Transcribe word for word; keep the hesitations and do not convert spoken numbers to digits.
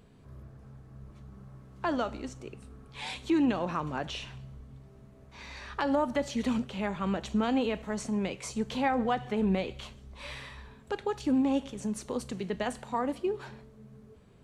I love you, Steve. You know how much. I love that you don't care how much money a person makes. You care what they make. But what you make isn't supposed to be the best part of you.